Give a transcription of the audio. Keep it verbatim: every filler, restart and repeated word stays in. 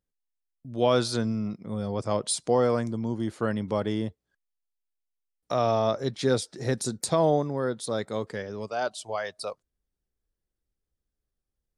wasn't, well, without spoiling the movie for anybody, uh, it just hits a tone where it's like, okay, well, that's why it's up.